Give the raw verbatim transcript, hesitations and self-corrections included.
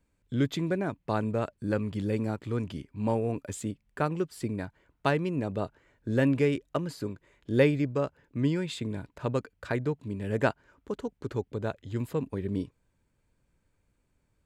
ꯂꯨꯆꯤꯡꯕꯅ ꯄꯥꯟꯕ ꯂꯝꯒꯤ ꯂꯩꯉꯥꯛꯂꯣꯟꯒꯤ ꯃꯑꯣꯡ ꯑꯁꯤ ꯀꯥꯡꯂꯨꯞꯁꯤꯡꯅ ꯄꯥꯏꯃꯤꯟꯅꯕ, ꯂꯟꯒꯩ ꯑꯃꯁꯨꯡ ꯂꯩꯔꯤꯕ ꯃꯤꯑꯣꯏꯁꯤꯡꯅ ꯊꯕꯛ ꯈꯥꯏꯗꯣꯛꯃꯤꯟꯅꯔꯒ ꯄꯣꯠꯊꯣꯛ ꯄꯨꯊꯣꯛꯄꯗ ꯌꯨꯝꯐꯝ ꯑꯣꯏꯔꯝꯃꯤ꯫